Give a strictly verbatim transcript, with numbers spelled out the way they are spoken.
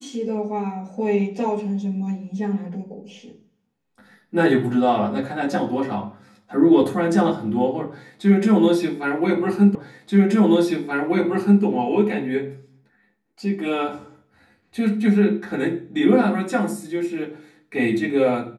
期的话会造成什么影响呢？对股市？那就不知道了，那看它降多少。它如果突然降了很多，或者就是这种东西，反正我也不是很懂，就是这种东西，反正我也不是很懂啊。我感觉这个就就是可能理论上说降息就是给这个